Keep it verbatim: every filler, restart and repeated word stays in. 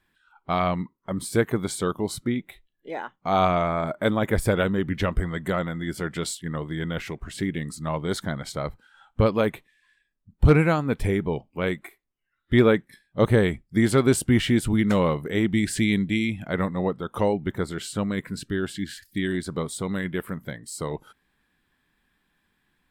Um, I'm sick of the circle speak. Yeah. Uh, and like I said, I may be jumping the gun, and these are just, you know, the initial proceedings and all this kind of stuff. But like, put it on the table. Like, be like, okay, these are the species we know of. A, B, C, and D. I don't know what they're called because there's so many conspiracy theories about so many different things. So